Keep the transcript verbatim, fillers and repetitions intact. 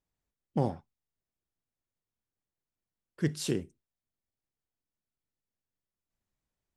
어, 그치.